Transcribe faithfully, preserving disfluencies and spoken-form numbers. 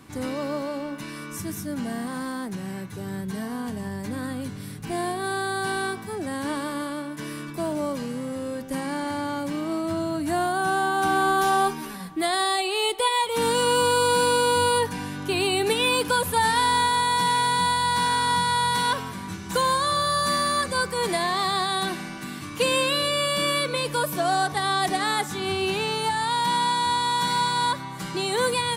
と進まなきゃならない。だからこう歌うよ。泣いてる君こそ孤独な君こそ正しいよ。人間